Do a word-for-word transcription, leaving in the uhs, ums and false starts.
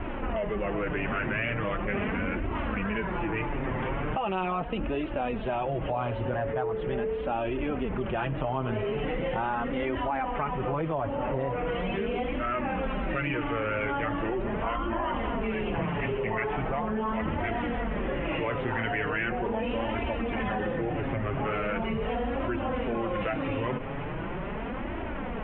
Good luck with it, but you might man or like twenty minutes, do you think? Oh no, I think these days uh, all players are going to have balanced minutes, so you'll get good game time, and um, yeah, you'll play up front with Levi. Yeah. Um, plenty of uh, young girls in the park tonight. Interesting matches up. Like I said, blokes are going to be around for a long time. The competition, I would have thought, for some of the uh, Brisbane forwards and backs as well.